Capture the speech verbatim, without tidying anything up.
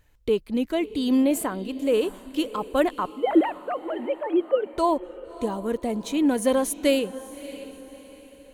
Technical टीमने सांगितले की आपण आपल्या लॅपटॉपवर जे काही करतो त्यावर त्यांची नजर असते.